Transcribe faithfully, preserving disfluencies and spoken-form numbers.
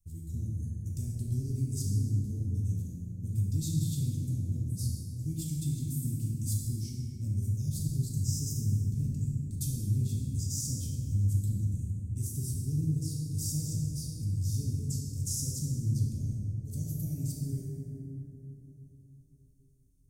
Recorder. Adaptability is more important than ever. When conditions change without notice, quick strategic thinking is crucial, and with obstacles consistently impending, determination is essential in overcoming them. It's this willingness, decisiveness, and resilience that sets Marines apart. With our fighting spirit,